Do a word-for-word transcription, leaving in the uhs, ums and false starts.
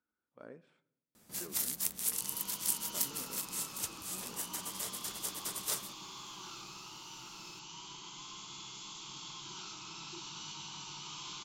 wife, children,